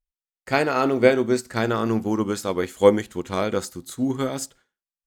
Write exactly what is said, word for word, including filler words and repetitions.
Keine Ahnung, wer du bist, keine Ahnung, wo du bist, aber ich freue mich total, dass du zuhörst